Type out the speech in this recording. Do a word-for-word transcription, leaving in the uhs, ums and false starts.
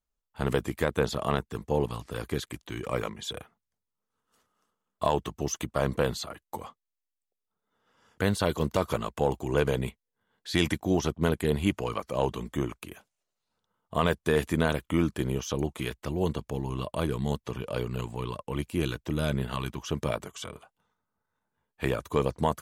Hän veti kätensä Anetten polvelta ja keskittyi ajamiseen. Auto puski päin pensaikkoa. Pensaikon takana polku leveni, silti kuuset melkein hipoivat auton kylkiä. Anette ehti nähdä kyltin, jossa luki, että luontopoluilla ajo moottoriajoneuvoilla oli kielletty lääninhallituksen päätöksellä. He jatkoivat matkaa.